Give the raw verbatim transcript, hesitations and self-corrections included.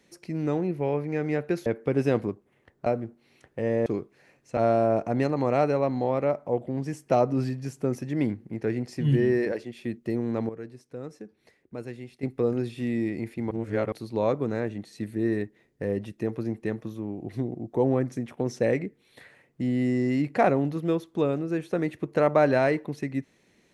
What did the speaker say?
que não envolvem a minha pessoa. É, por exemplo, sabe? É, a, a minha namorada, ela mora a alguns estados de distância de mim. Então a gente se Uhum. vê, a gente tem um namoro à distância, mas a gente tem planos de, enfim, vamos ver juntos logo, né? A gente se vê é, de tempos em tempos o, o, o quão antes a gente consegue. E, e, cara, um dos meus planos é justamente, tipo, trabalhar e conseguir